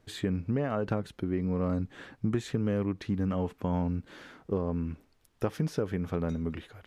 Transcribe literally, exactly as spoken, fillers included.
bisschen mehr Alltagsbewegung rein, ein bisschen mehr Routinen aufbauen. Ähm, da findest du auf jeden Fall deine Möglichkeit.